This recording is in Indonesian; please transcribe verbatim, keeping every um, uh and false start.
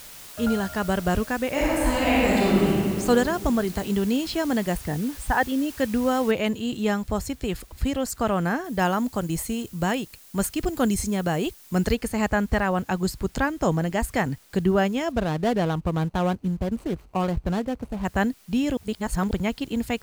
Inilah kabar baru K B R, saya Juli. Saudara, pemerintah Indonesia menegaskan saat ini kedua W N I yang positif virus corona dalam kondisi baik. Meskipun kondisinya baik, Menteri Kesehatan Terawan Agus Putranto menegaskan keduanya berada dalam pemantauan intensif oleh tenaga kesehatan di Rumah Sakit Penyakit Infeksi